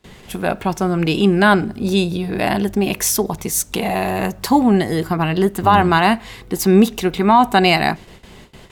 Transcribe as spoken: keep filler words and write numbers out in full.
Jag tror vi har pratat om det innan, ger ju en lite mer exotisk eh, ton i champagne, lite varmare, mm. lite som mikroklimat där nere.